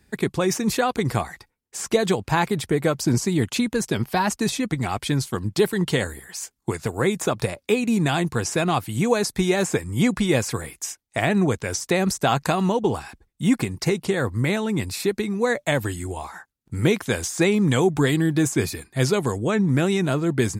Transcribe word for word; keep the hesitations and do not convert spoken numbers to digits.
Marketplace and shopping cart. Schedule package pickups and see your cheapest and fastest shipping options from different carriers, with rates up to eighty-nine percent off U S P S and U P S rates. And with the Stamps dot com mobile app, you can take care of mailing and shipping wherever you are. Make the same no-brainer decision as over one million other businesses.